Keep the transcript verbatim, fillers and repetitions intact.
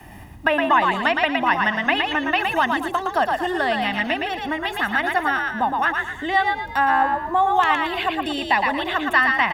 เป็นบ่อยหรือไม่เป็นบ่อยมันไม่มันไม่ควรที่จะต้องเกิดขึ้นเลยไงมันไม่มันไม่สามารถที่จะมาบอกว่าเรื่องเมื่อวานนี้ทำดีแต่วันนี้ทำจานแตก